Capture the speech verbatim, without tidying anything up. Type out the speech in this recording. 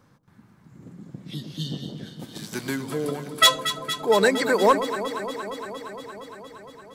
This is the new horn. Go on then, give it one.